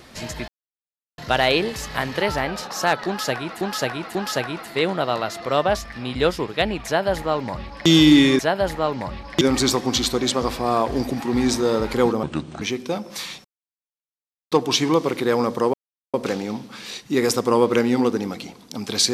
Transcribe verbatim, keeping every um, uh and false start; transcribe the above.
Per a ells, en tres anys s'ha aconseguit, aconseguit, aconseguit fer una de les proves millors organitzades del món. I, del món. I doncs des del consistori es va agafar un compromís de, de creure en aquest projecte, tot el possible per crear una prova premium, i aquesta prova premium la tenim aquí, amb tres-cents